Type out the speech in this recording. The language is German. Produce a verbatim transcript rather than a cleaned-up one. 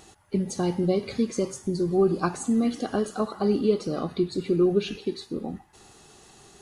Im Zweiten Weltkrieg setzten sowohl die Achsenmächte als auch Alliierte auf die psychologische Kriegsführung.